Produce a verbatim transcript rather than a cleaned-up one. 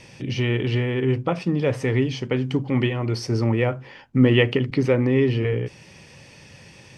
J'ai j'ai pas fini la série, je sais pas du tout combien de saisons il y a, mais il y a quelques années, j'ai